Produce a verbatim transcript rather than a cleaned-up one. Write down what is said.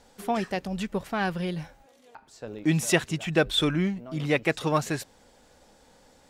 L'enfant est attendu pour fin avril. Une certitude absolue, il y a quatre-vingt-seize